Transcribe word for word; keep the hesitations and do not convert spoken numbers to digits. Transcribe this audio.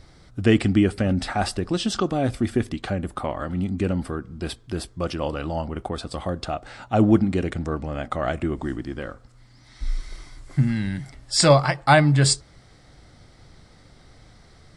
they can be a fantastic, let's just go buy a three fifty kind of car. I mean, you can get them for this this budget all day long, but of course that's a hard top. I wouldn't get a convertible in that car. I do agree with you there. Hmm. So I, I'm just